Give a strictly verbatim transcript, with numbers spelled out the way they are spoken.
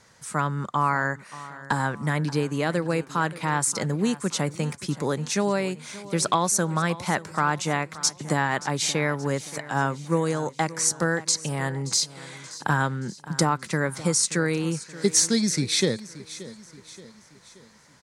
from our uh, ninety Day the Other Way podcast in the week, which I think people enjoy. There's also my pet project that I share with a royal expert and um, doctor of history. It's sleazy shit.